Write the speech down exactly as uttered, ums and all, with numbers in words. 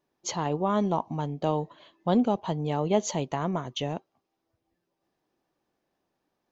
柴灣樂民道搵個朋友一齊打麻雀